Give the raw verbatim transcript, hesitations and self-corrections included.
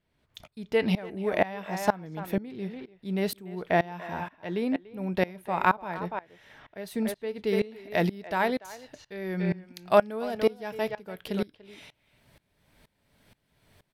I den her uge er jeg her sammen med min familie. I næste uge er jeg her alene nogle dage for at arbejde. Og jeg synes, begge dele er lige dejligt. Øhm, og noget af det, jeg rigtig godt kan lide,